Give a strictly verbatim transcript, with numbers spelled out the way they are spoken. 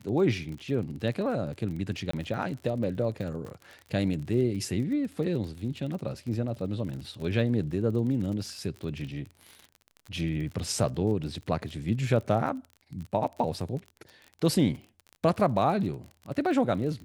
hoje em dia, não tem aquela, aquele mito antigamente, ah, Intel é melhor que a, que a A M D, isso aí foi uns vinte anos atrás, quinze anos atrás mais ou menos. Hoje a A M D está dominando esse setor de, de, de processadores, de placa de vídeo, já está pau a pau, sacou? Então assim, para trabalho, até para jogar mesmo,